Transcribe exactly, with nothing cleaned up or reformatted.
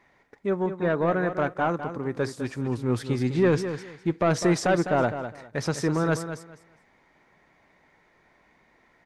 Eu voltei agora, né, pra casa, pra aproveitar esses últimos meus quinze dias. E passei, sabe, cara, essa semana...